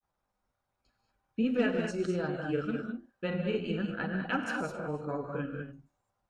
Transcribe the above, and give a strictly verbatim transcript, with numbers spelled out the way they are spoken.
Wie werden Sie reagieren, wenn wir Ihnen einen Ernstfall vorgaukeln?